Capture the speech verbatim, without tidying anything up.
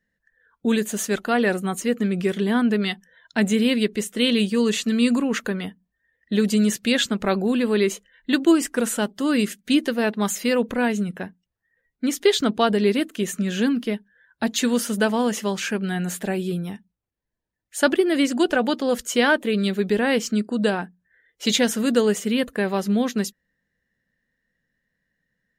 Улицы сверкали разноцветными гирляндами, а деревья пестрели елочными игрушками. Люди неспешно прогуливались, любуясь красотой и впитывая атмосферу праздника. Неспешно падали редкие снежинки, отчего создавалось волшебное настроение. Сабрина весь год работала в театре, не выбираясь никуда. Сейчас выдалась редкая возможность